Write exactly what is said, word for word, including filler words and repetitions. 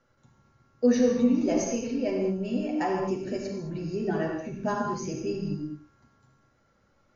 Aujourd'hui, la série animée a été presque oubliée dans la plupart de ces pays.